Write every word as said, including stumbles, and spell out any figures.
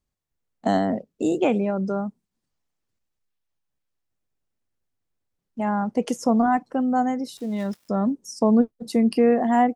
Ee, iyi geliyordu. Ya peki sonu hakkında ne düşünüyorsun? Sonu çünkü her